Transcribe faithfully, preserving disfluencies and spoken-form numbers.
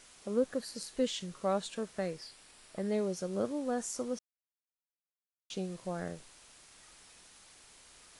A look of suspicion crossed her face, and there was a little less solicitude. She inquired,